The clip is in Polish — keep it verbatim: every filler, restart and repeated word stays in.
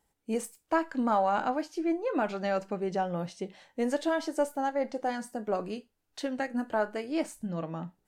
jest tak mała, a właściwie nie ma żadnej odpowiedzialności. Więc zaczęłam się zastanawiać, czytając te blogi, czym tak naprawdę jest norma.